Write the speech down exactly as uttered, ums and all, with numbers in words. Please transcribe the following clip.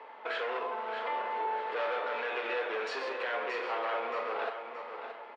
शोर पैदा करने के लिए एनसीसी कैंप के हालात में